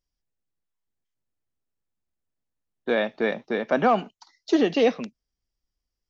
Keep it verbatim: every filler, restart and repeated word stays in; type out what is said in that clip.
对对对，反正就是这也很